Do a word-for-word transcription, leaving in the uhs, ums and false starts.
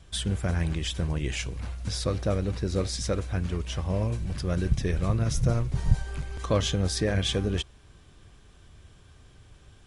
مسئول فرهنگ اجتماعی شورا. سال تولد هزار و سیصد و پنجاه و چهار، متولد تهران هستم. کارشناسی ارشد